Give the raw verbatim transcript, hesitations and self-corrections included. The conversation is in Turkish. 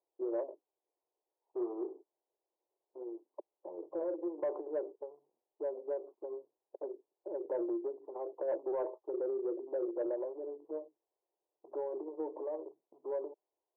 Yine. Hı. Hı. Her gün bakacaksın, yazacaksın, ezberleyeceksin. Hatta bu artikülleri üzerinde ezberlemen gerekiyor. Duolingo kullanan, Duolingo